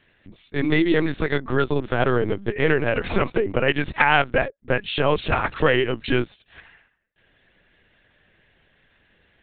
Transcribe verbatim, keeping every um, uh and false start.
And maybe I'm just like a grizzled veteran of the internet or something, but I just have that, that shell shock, right, of just